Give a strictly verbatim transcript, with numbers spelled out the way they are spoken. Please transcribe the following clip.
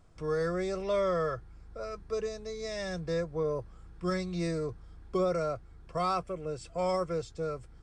temporary allure, uh, but in the end it will bring you but a profitless harvest of